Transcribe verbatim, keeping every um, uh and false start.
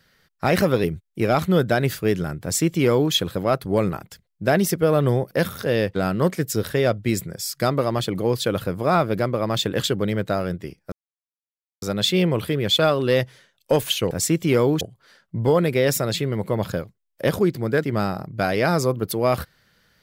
היי חברים, אירחנו את דני פרידלנד, ה-סי טי או של חברת וולנאט. דני סיפר לנו איך אה, לענות לצרכי הביזנס, גם ברמה של growth של החברה וגם ברמה של איך שבונים את ה-אר אנד די. אז אנשים הולכים ישר ל-offshore, ה-סי טי או, בוא נגייס אנשים ממקום אחר. איך הוא יתמודד עם הבעיה הזאת בצורה